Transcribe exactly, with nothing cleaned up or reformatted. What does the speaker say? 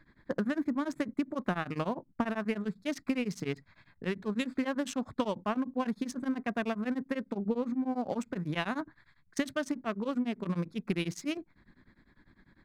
δεν θυμάστε τίποτα άλλο παρά διαδοχικές κρίσεις. Δηλαδή το δύο χιλιάδες οκτώ, πάνω που αρχίσατε να καταλαβαίνετε τον κόσμο ως παιδιά, ξέσπασε η παγκόσμια οικονομική κρίση